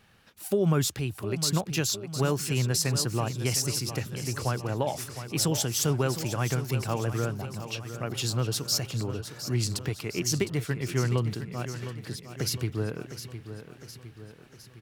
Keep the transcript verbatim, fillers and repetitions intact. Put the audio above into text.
For most people, For it's most not people, just it's wealthy not just in the sense of like, yes, this is definitely quite well off. It's also so wealthy, I don't think I'll ever earn that much, right? Which is another sort of second order reason to pick it. It's a bit different if you're in London, right? Because basically people are...